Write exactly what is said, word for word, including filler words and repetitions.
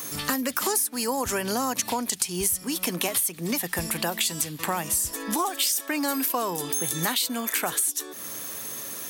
And because we order in large quantities, we can get significant reductions in price. Watch spring unfold with National Trust.